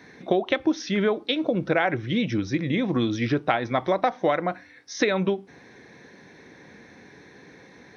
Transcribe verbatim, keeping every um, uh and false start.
que é possível encontrar vídeos e livros digitais na plataforma, sendo